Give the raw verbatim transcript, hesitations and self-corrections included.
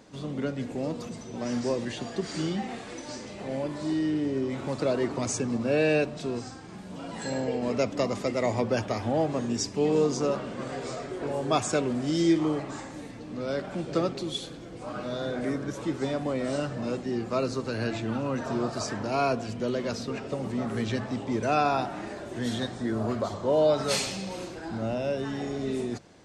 Um grande encontro lá em Boa Vista Tupim, onde encontrarei com a Semineto, com a deputada federal Roberta Roma, minha esposa, com Marcelo Nilo, né, com tantos né, líderes que vêm amanhã né, de várias outras regiões, de outras cidades, delegações que estão vindo. Vem gente de Ipirá, vem gente de Rui Barbosa, né, e